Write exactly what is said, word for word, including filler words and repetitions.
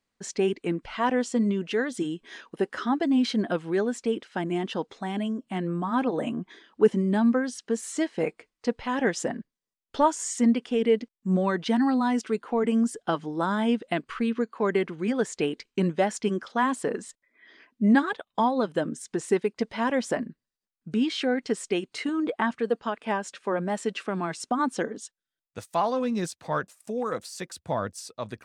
estate in Paterson, New Jersey, with a combination of real estate financial planning and modeling with numbers specific to Paterson, plus syndicated, more generalized recordings of live and pre-recorded real estate investing classes, not all of them specific to Paterson. Be sure to stay tuned after the podcast for a message from our sponsors. The following is part four of six parts of the